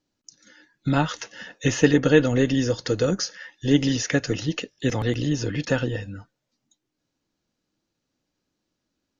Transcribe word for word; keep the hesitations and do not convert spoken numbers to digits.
Marthe est célébrée dans l'Église orthodoxe, l'Église catholique et dans l'Église luthérienne.